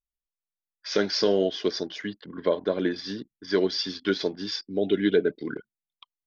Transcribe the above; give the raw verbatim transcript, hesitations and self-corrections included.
cinq cent soixante-huit boulevard d'Arlésie, zéro six, deux cent dix Mandelieu-la-Napoule